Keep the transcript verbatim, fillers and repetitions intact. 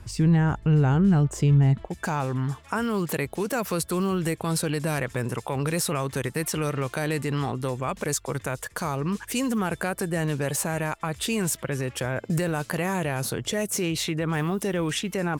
presiunea la înălțime cu calm. Anul trecut a fost unul de consolidare pentru Congresul Autorităților Locale din Moldova, prescurtat CALM, fiind marcat de aniversarea a cincizecea de la crearea asociației și de mai multe reușite în